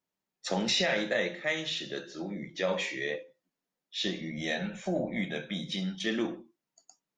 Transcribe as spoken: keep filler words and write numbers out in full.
从下一代开始的族语教学是语言复育的必经之路。